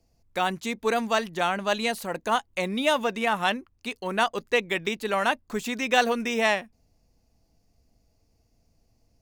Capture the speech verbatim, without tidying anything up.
ਕਾਂਚੀਪੁਰਮ ਵੱਲ ਜਾਣ ਵਾਲੀਆਂ ਸੜਕਾਂ ਇੰਨੀਆਂ ਵਧੀਆ ਹਨ ਕਿ ਉਨ੍ਹਾਂ ਉੱਤੇ ਗੱਡੀ ਚਲਾਉਣਾ ਖੁਸ਼ੀ ਦੀ ਗੱਲ ਹੁੰਦੀ ਹੈ।